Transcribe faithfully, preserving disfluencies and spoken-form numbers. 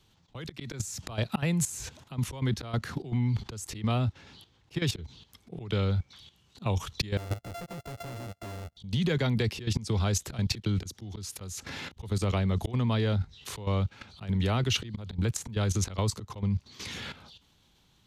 Heute geht es bei eins am Vormittag um das Thema Kirche oder auch der Niedergang der Kirchen, so heißt ein Titel des Buches, das Professor Reimer Gronemeyer vor einem Jahr geschrieben hat. Im letzten Jahr ist es herausgekommen.